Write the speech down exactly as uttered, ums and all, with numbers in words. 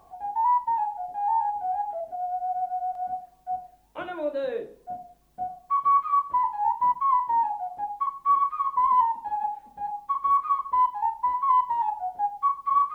En avant deux.